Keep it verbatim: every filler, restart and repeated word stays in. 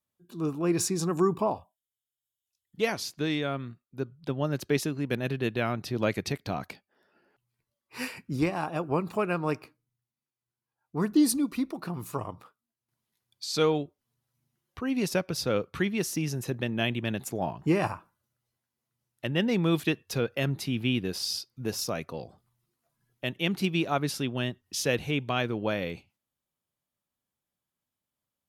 the latest season of RuPaul. Yes, the um the the one that's basically been edited down to like a TikTok. Yeah, at one point I'm like, where'd these new people come from? So previous episode, previous seasons had been ninety minutes long. Yeah. And then they moved it to M T V this this cycle. And M T V obviously went said, "Hey, by the way,